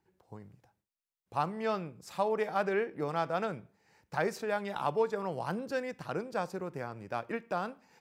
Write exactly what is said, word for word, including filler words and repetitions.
보입니다. 반면 사울의 아들 요나단은 다윗을 향해 아버지와는 완전히 다른 자세로 대합니다. 일단